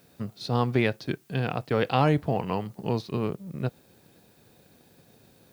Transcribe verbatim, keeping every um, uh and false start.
Mm. Så han vet hur, att jag är arg på honom. Och så,